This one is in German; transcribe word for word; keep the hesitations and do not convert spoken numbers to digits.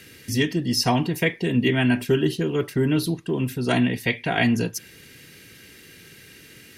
Er die Soundeffekte, indem er natürlichere Töne suchte und für seine Effekte einsetzte.